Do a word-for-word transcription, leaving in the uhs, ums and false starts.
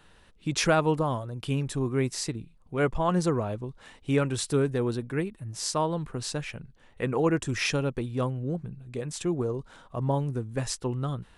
He travelled on and came to a great city, where upon his arrival he understood there was a great and solemn procession in order to shut up a young woman against her will among the Vestal nuns.